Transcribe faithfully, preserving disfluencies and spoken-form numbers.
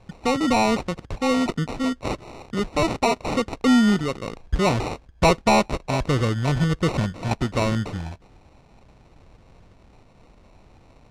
forty dollars for toys and treats. Your first box ships immediately. Plus, BuzzBox offers a one hundred percent happy guarantee.